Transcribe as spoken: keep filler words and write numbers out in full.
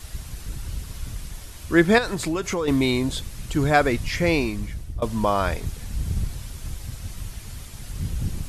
Repentance literally means to have a change of mind.